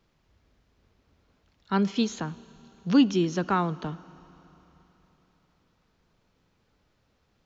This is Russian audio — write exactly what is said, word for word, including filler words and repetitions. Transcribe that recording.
Анфиса, выйди из аккаунта.